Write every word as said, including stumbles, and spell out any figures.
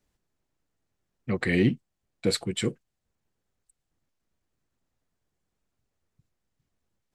Ok, te escucho.